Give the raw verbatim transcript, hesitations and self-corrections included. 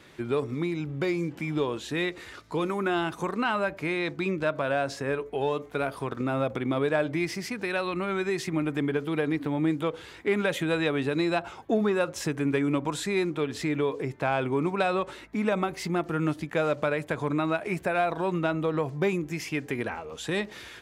dos mil veintidós, ¿eh? Con una jornada que pinta para ser otra jornada primaveral. diecisiete grados nueve décimos la temperatura en este momento en la ciudad de Avellaneda, humedad setenta y uno por ciento, el cielo está algo nublado y la máxima pronosticada para esta jornada estará rondando los veintisiete grados, ¿eh?